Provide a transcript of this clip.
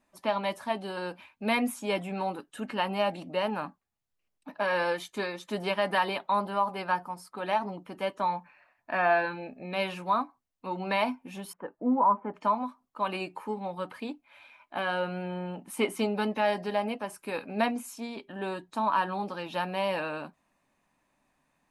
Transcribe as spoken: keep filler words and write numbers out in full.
te permettrait de même s'il y a du monde toute l'année à Big Ben, heu, je te je te dirais d'aller en dehors des vacances scolaires, donc peut-être en, heu, mai-juin, ou mai juste ou en septembre quand les cours ont repris. Hem, c'est c'est une bonne période de l'année parce que même si le temps à Londres est jamais, heu